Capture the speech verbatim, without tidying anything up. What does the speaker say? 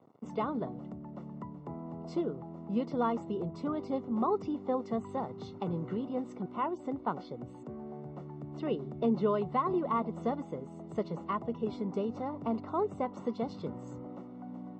Download. two. Utilize the intuitive multi-filter search and ingredients comparison functions. three. Enjoy value-added services such as application data and concept suggestions.